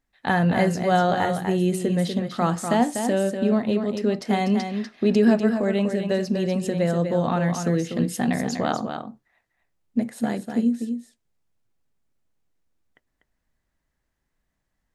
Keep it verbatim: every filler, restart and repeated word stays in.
Um, as, um, well as well as the as submission, submission process. process. So if you weren't able to attend, attend, we do have we do recordings, have recordings of those meetings, meetings available, available on our Solution, Solution Center, Center as, well. as well. Next slide, Next slide please. please.